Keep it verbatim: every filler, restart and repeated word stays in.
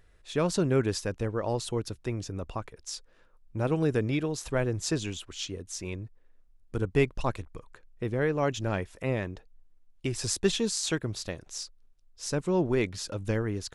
She also noticed that there were all sorts of things in the pockets. Not only the needles, thread, and scissors which she had seen, but a big pocketbook, a very large knife, and a suspicious circumstance, several wigs of various